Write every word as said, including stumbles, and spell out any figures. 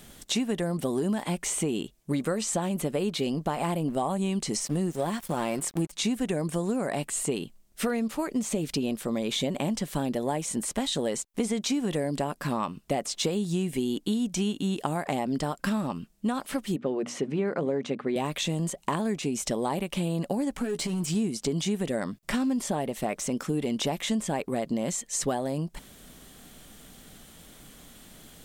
Juvederm Voluma X C. Reverse signs of aging by adding volume to smooth laugh lines with Juvederm Volure X C. For important safety information and to find a licensed specialist, visit Juvederm dot com. That's J U V E D E R M dot com. Not for people with severe allergic reactions, allergies to lidocaine, or the proteins used in Juvederm. Common side effects include injection site redness, swelling,